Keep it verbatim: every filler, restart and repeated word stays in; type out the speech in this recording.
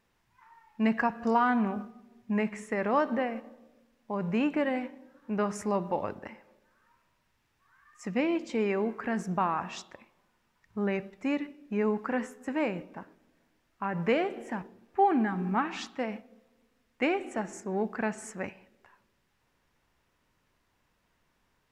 Neka planu, nek se rode od igre do slobode. Cveće je ukras bašte, leptir je ukras cveta, a deca puna mašte, deca su ukras sveta.